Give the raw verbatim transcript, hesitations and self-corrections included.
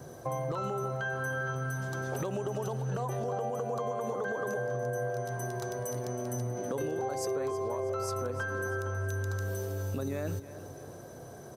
Domu, domu, domu, domu, domu, domu, domu, domu, domu, domu, domu. Domu, I spray, what, spray. Manuel.